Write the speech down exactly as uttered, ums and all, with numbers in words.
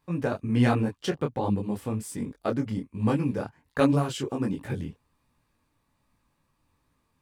ꯃꯐꯝꯗ ꯃꯤꯌꯥꯝꯅ ꯆꯠꯄ ꯄꯥꯝꯕ ꯃꯐꯝꯁꯤꯡ ꯑꯗꯨꯒꯤ ꯃꯅꯨꯡꯗ ꯀꯪꯂꯥꯁꯨ ꯑꯃꯅꯤ ꯈꯜꯂꯤ꯫